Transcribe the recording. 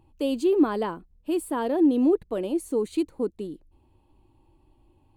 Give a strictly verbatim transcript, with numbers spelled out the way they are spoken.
तेजी माला हे सारं निमूटपणे सोशीत होती.